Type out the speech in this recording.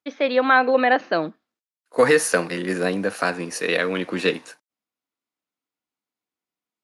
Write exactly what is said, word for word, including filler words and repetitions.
que seria uma aglomeração. Correção, eles ainda fazem isso aí, é o único jeito.